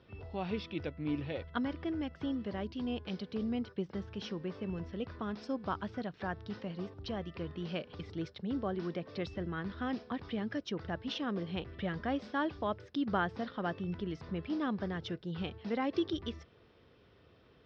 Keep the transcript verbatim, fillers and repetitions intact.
ख्वाहिश की तकमील है। अमेरिकन मैगजीन वैरायटी ने एंटरटेनमेंट बिजनेस के शोबे से मुंसलिक पाँच सौ बासर अफराद की फहरिस्त जारी कर दी है। इस लिस्ट में बॉलीवुड एक्टर सलमान खान और प्रियंका चोपड़ा भी शामिल हैं। प्रियंका इस साल फोर्ब्स की बासर खवातीन की लिस्ट में भी नाम बना चुकी हैं। वैरायटी की इस